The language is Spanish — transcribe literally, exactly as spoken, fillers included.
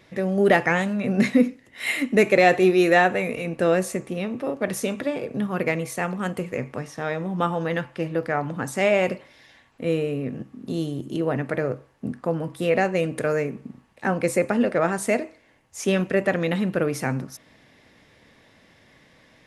de un huracán de, de creatividad en, en todo ese tiempo, pero siempre nos organizamos antes de, pues sabemos más o menos qué es lo que vamos a hacer. eh, y, y bueno, pero como quiera, dentro de, aunque sepas lo que vas a hacer, siempre terminas improvisando.